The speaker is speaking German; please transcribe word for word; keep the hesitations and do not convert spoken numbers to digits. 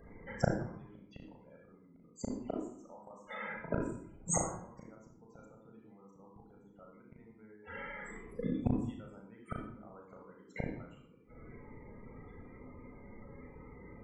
Zeit auch definitiv auch mehr benutzen. Das ist auch was, das ist den ganzen Prozess natürlich, wo man das Notebook jetzt nicht gerade mitnehmen will. Also muss jeder seinen Weg finden, aber ich glaube, da gibt es keinen falschen Weg.